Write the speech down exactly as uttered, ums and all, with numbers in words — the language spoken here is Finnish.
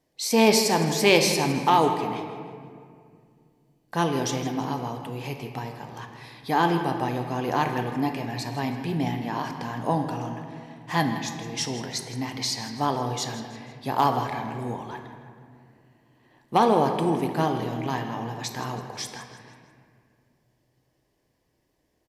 Seessam, seessam, aukene. Kallioseinämä avautui heti paikalla, ja Ali Baba, joka oli arvellut näkevänsä vain pimeän ja ahtaan onkalon, hämmästyi suuresti nähdessään valoisan ja avaran luolan. Valoa tulvi kallion lailla olevasta aukosta.